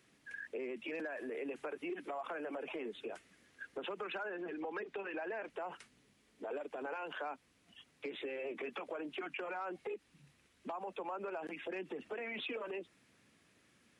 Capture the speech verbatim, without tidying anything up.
eh, tiene la, el expertise de trabajar en la emergencia. Nosotros ya desde el momento de la alerta, la alerta naranja, que se decretó cuarenta y ocho horas antes, vamos tomando las diferentes previsiones